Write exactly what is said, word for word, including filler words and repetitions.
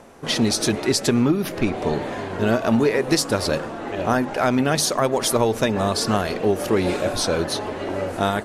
Is to is to move people, you know, and we, this does it. Yeah. I I mean I, I watched the whole thing last night, all three episodes. Uh,